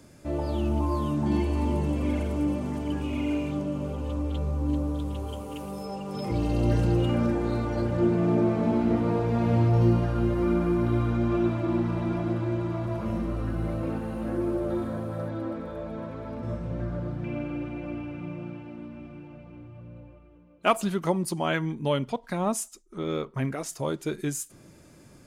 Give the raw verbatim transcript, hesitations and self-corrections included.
Herzlich willkommen zu meinem neuen Podcast. Äh, mein Gast heute ist